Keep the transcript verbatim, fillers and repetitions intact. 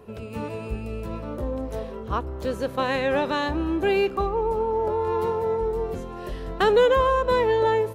Hot as the fire of Ambry coals, and an